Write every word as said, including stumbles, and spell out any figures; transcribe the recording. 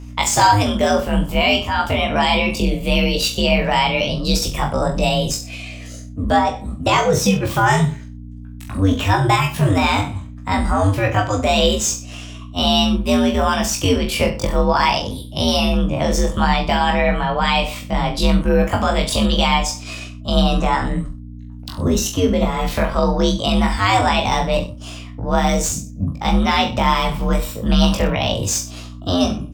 I saw him go from very confident rider to very scared rider in just a couple of days. But that was super fun. We come back from that. I'm home for a couple of days. And then we go on a scuba trip to Hawaii. And it was with my daughter, my wife, uh, Jim Brewer, a couple other chimney guys. And um, we scuba dived for a whole week. And the highlight of it was a night dive with manta rays. And